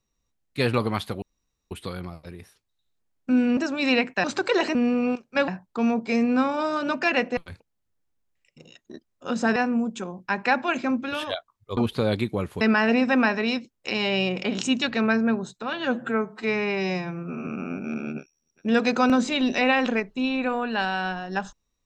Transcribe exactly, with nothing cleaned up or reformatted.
¿Qué es lo que más te gustó de Madrid? Mm, es muy directa. Me gustó que la gente me gusta, como que no, no carete, o sea, dan mucho. Acá, por ejemplo, o sea, ¿lo que gusta de aquí cuál fue? De Madrid, de Madrid, eh, el sitio que más me gustó, yo creo que mm, lo que conocí era el Retiro, la, la